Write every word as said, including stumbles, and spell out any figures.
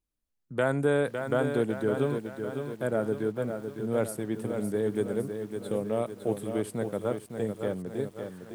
Ben de ben, ben de öyle diyordum. Öyle diyordum. Herhalde diyordum. Üniversiteyi bitirdiğimde evlenirim. Sonra otuz beşine kadar denk gelmedi.